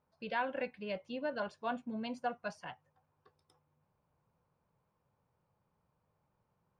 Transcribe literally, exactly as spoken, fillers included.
espiral recreativa dels bons moments del passat.